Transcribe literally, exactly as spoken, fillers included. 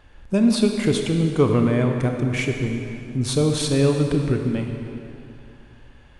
Then Sir Tristram and Gouvernail gat them shipping, and so sailed into Brittany.